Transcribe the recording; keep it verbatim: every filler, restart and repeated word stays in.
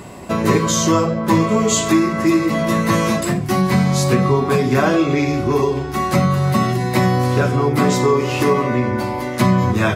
Έξω από το σπίτι στέκομαι για λίγο, φτιάχνομαι στο χιόνι